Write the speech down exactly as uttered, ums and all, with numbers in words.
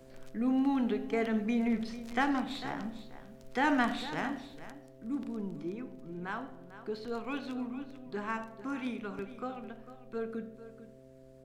Le monde quer un minut tamachan, tamachan, le bon Dieu, mau, que se résout de ha pourri le record pour que